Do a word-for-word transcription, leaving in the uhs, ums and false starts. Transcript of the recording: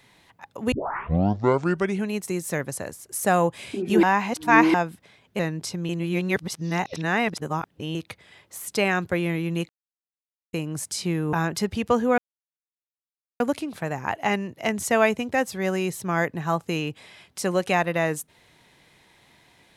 We for everybody who needs these services. So you have in to me your net and I have the unique stamp or your unique things to uh, to people who are looking for that. And and so I think that's really smart and healthy to look at it as